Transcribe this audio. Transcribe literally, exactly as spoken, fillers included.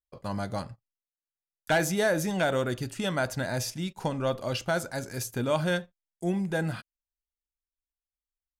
نامگان. قضیه از این قراره که توی متن اصلی کنراد آشپز از اصطلاح اومدن